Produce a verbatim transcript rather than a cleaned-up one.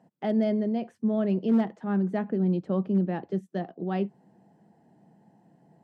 And then the next morning, in that time, exactly when you're talking about just that wake